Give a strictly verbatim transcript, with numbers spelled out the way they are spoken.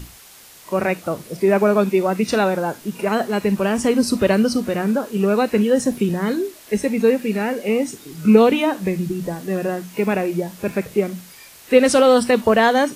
Correcto, estoy de acuerdo contigo, has dicho la verdad. Y que la temporada se ha ido superando, superando, y luego ha tenido ese final, ese episodio final es gloria bendita, de verdad, qué maravilla, perfección. Tiene solo dos temporadas